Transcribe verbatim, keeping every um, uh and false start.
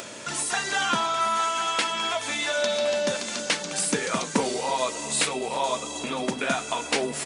Say I go hard, so hard, know that I go